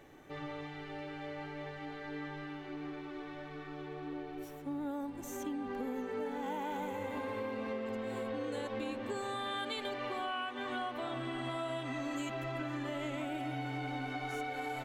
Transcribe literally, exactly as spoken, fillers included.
From a simple act that began in a corner of a lonely place,